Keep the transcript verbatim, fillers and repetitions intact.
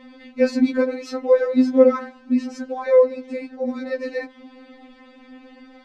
Ja se nikada nisam bojao izbora, nisam se bojao niti ove nedelje.